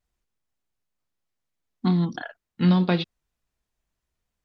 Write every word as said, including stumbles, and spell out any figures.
Mhm. Non, pas du